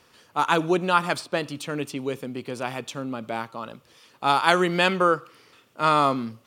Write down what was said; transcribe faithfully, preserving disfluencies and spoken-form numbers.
Uh, I would not have spent eternity with him because I had turned my back on him. Uh, I remember um,